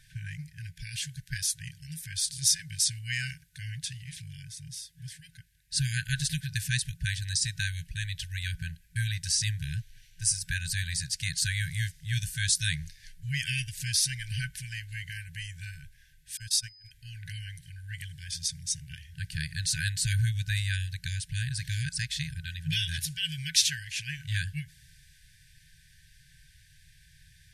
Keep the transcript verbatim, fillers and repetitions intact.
putting in a partial capacity on the first of December. So we are going to utilise this with Rocket. So I, I just looked at their Facebook page and they said they were planning to reopen early December. This is about as early as it gets. So you, you, you're the first thing. We are the first thing, and hopefully we're going to be the first thing and ongoing on a regular basis on a Sunday. Okay, and so and so who were the uh, the guys playing? Is it guys actually? I don't even no, know that. It's a bit of a mixture actually. Yeah. We,